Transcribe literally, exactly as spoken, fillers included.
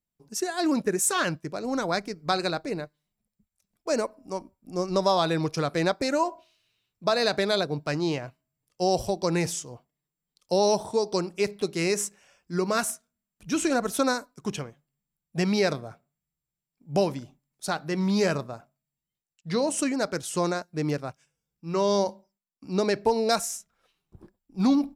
sea algo interesante, alguna weá que valga la pena. Bueno, no, no, no va a valer mucho la pena, pero vale la pena la compañía. Ojo con eso. Ojo con esto que es lo más... Yo soy una persona, escúchame, de mierda. Bobby. O sea, de mierda. Yo soy una persona de mierda. No, no me pongas... Nunca,